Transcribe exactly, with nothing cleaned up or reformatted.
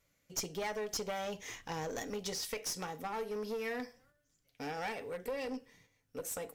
together today. Uh, let me just fix my volume here. All right, we're good. Looks like